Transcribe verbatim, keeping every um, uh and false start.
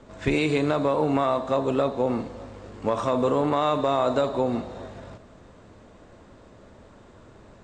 फीहि नबअ मा क़ब्लकुम व ख़बरु मा बादकुम